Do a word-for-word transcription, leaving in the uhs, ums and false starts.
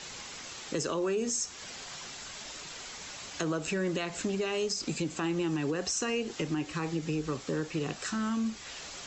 As always, I love hearing back from you guys. You can find me on my website at my cognitive behavioral therapy dot com.